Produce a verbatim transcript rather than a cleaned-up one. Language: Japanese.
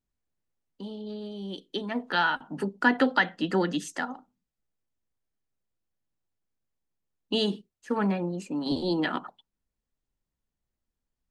えー、え、なんか、物価とかってどうでした？え、そうなんですね。いいな。